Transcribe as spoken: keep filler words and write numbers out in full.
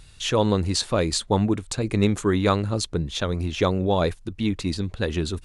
shone on his face, one would have taken him for a young husband, showing his young wife the beauties and pleasures of